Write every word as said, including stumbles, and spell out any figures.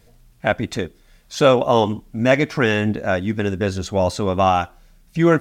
Happy to. So um, megatrend, uh, you've been in the business a while, so have I. Fewer and